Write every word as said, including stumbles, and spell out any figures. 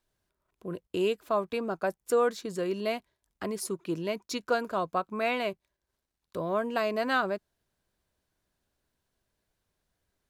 पूण एक फावटीं म्हाका चड शिजयिल्लें आनी सुकिल्लें चिकन खावपाक मेळ्ळें, तोंड लायना ना हांवें.